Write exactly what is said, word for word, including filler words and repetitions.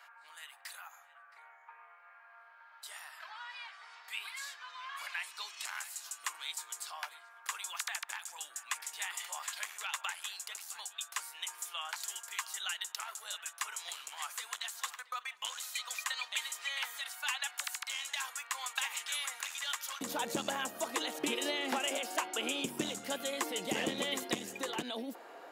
Let it go. Yeah. Bitch. When I go dancing, no race retarded. Cody watch that back roll, make a jack bar. Turn you out by he ain't that smoke, these pussy niggas flaws. Show a bitch like the dark web and put him on the mark. Say with that switch, big bro, be bold as shit, gon' stand on business then. Satisfied that pussy stand out, we going back again. Pick it up, Trody. Try to jump behind, fuck it, let's get it in. Caught a headshot, but he ain't feel it, cause of his adrenaline. Standing still, I know who.